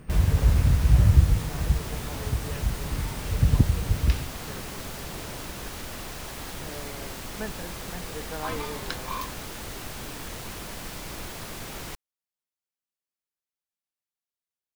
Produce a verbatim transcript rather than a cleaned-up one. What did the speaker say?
Mentre, mentre travaglio